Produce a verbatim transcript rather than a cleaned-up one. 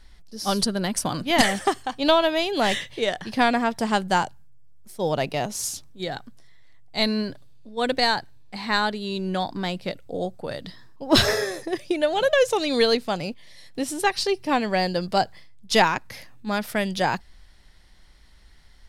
just on to the next one. Yeah. You know what I mean? Like, yeah. you kind of have to have that thought, I guess. Yeah. And what about how do you not make it awkward? You know, want to know something really funny? This is actually kind of random, but Jack, my friend Jack,